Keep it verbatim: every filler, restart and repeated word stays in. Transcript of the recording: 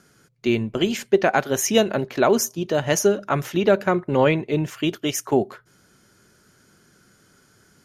Den Brief bitte adressieren an Klaus-Dieter Hesse, Am Fliederkamp neun in Friedrichskoog.